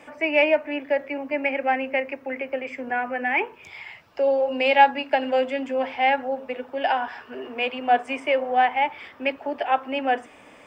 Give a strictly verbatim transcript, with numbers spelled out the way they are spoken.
आपसे यही अपील करती हूँ कि मेहरबानी करके पॉलिटिकल इशू ना बनाएं। तो मेरा भी कन्वर्जन जो है वो बिल्कुल आ, मेरी मर्ज़ी से हुआ है। मैं खुद अपनी मर्ज़ी